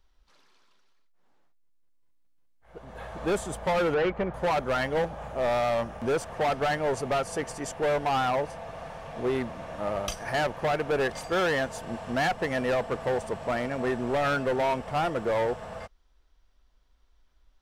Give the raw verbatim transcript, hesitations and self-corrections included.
This is part of the Aiken Quadrangle. Uh, this quadrangle is about sixty square miles. We uh, have quite a bit of experience mapping in the Upper Coastal Plain, and we learned a long time ago